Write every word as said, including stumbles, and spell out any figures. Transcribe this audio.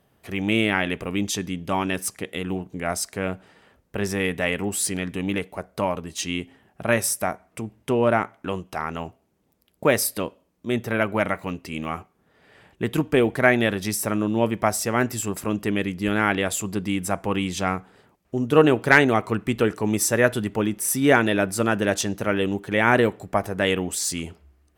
Crimea e le province di Donetsk e Lugansk, prese dai russi nel duemilaquattordici, resta tuttora lontano. Questo mentre la guerra continua. Le truppe ucraine registrano nuovi passi avanti sul fronte meridionale a sud di Zaporizhzhia. Un drone ucraino ha colpito il commissariato di polizia nella zona della centrale nucleare occupata dai russi.